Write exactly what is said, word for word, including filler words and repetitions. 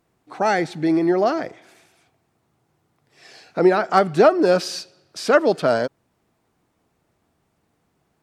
Christ being in your life. I mean, I, I've done this several times.